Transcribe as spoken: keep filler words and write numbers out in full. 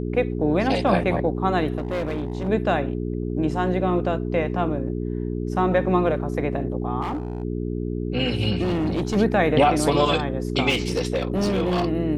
結構上の人は結構かなり、例えばいち舞台に、さんじかん歌って多分さんびゃくまんぐらい稼げたりとか、うんうんうん、いち舞台でっていうのはいいじゃないですか。いや、そのイメージでしたよ、自分は。うんうんうん、